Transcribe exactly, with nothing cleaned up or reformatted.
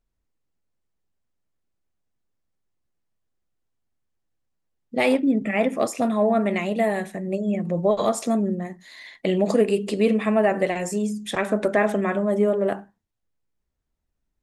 لا يا ابني، انت عارف اصلا هو من عيلة فنية، باباه اصلا المخرج الكبير محمد عبد العزيز. مش عارفة انت تعرف المعلومة دي ولا لا؟